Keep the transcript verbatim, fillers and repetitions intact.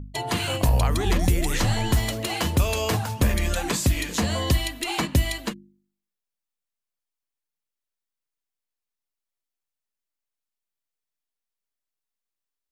Oh, I really need it. Oh, baby, let me see it.